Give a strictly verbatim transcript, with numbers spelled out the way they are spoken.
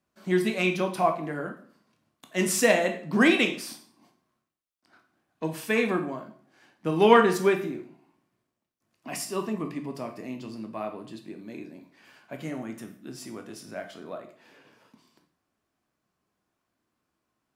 here's the angel talking to her, and said, greetings, O favored one, the Lord is with you. I still think when people talk to angels in the Bible, it'd just be amazing. I can't wait to see what this is actually like.